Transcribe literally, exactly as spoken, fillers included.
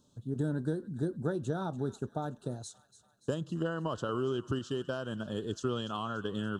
You're doing a good, good, great job with your podcast. Thank you very much. I really appreciate that. And it's really an honor to inter-